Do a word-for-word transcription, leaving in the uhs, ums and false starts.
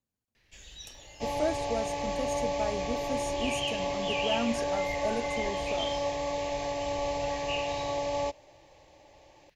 The first was contested by Rufus Easton on the grounds of electoral fraud.